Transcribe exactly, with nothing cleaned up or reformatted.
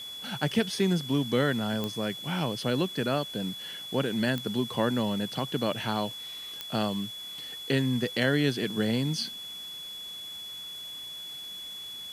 I kept seeing this blue bird, and I was like, wow. So I looked it up and what it meant, the blue cardinal, and it talked about how um, in the areas it rains,